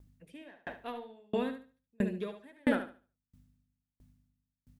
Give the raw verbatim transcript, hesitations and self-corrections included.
ที่แบบเอาเหมือนยกให้เป็นแบบ